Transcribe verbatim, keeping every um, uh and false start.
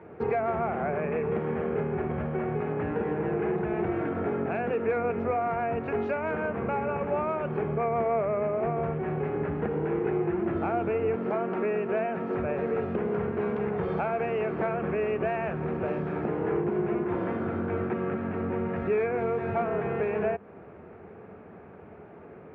Sky. And if you try to jump out of waterfall, I'll be your confidence, baby. I'll be your confidence, baby. Your confidence.